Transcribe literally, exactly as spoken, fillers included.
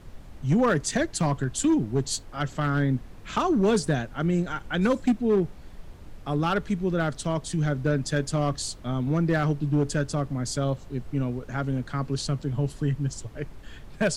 you are a tech talker too, which I find. How was that? I mean, I, I know people, a lot of people that I've talked to have done TED Talks. Um, one day I hope to do a TED Talk myself, if, you know, having accomplished something, hopefully in this life. That's